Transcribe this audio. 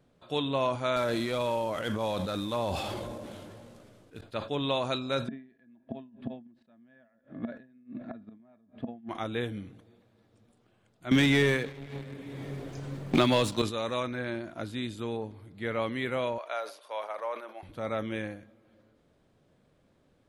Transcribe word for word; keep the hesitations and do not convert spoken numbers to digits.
اتقوا الله يا عباد الله، اتقوا الله الذي إن قلتم سمع وإن أذمرتم علم. همه نمازگزاران عزیز و گرامی را از خواهران محترم